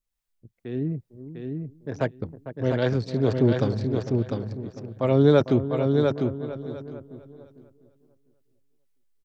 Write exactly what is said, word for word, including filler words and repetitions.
Ok, exacto. Bueno, eso sí no estuvo tan, sí no estuvo tan. Paralela tú, paralela tú.